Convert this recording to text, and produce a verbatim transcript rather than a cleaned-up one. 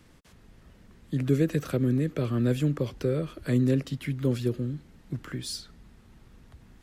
Il devait être amené par un avion porteur à une altitude d'environ ou plus.